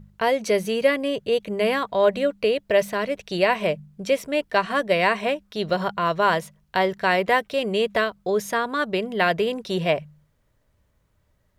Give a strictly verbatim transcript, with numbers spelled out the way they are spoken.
Al Jazeera ने एक नया ऑडियो टेप प्रसारित किया है जिसमें कहा गया है कि वह आवाज़ अल कायदा के नेता ओसामा बिन लादेन की है।